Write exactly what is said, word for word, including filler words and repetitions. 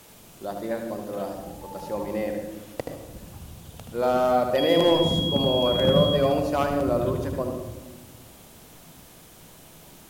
las ligas contra la explotación minera. La tenemos como alrededor de once años la lucha con,